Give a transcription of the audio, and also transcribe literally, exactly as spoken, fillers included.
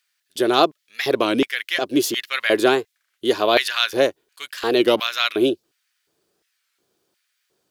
جناب، مہربانی کر کے اپنی سیٹ پر بیٹھ جائیں۔ یہ ہوائی جہاز ہے، کوئی کھانے کا بازار نہیں!